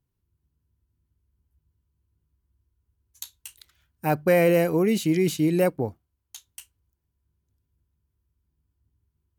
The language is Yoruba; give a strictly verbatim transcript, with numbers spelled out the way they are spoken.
Àpẹẹrẹ oríṣiríṣi lẹ̀pọ̀